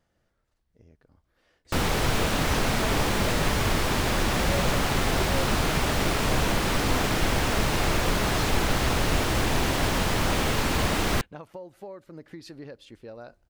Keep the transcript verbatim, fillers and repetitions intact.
There you go. Now fold forward from the crease of your hips. You feel that?